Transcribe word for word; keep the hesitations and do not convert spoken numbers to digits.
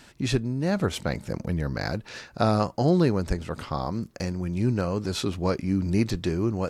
You should never spank them when you're mad, uh, only when things are calm and when you know this is what you need to do and what